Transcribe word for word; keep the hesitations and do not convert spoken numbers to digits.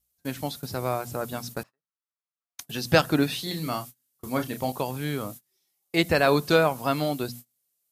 mais je pense que ça va, ça va bien se passer. J'espère que le film, que moi je n'ai pas encore vu, est à la hauteur vraiment de